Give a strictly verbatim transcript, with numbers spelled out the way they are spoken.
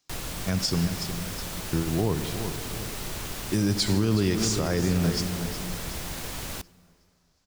handsome reward. It's really exciting.